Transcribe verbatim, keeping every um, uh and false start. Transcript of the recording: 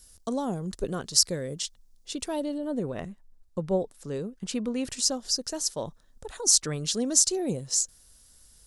Alarmed but not discouraged, she tried it another way. A bolt flew, and she believed herself successful, but how strangely mysterious!